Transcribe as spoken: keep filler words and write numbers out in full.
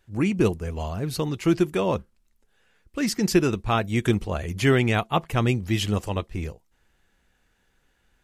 rebuild their lives on the truth of God. Please consider the part you can play during our upcoming Vision-a-thon appeal.